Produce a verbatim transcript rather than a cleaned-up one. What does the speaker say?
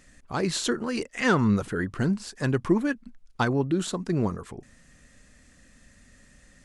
I certainly am the fairy prince, and to prove it, I will do something wonderful.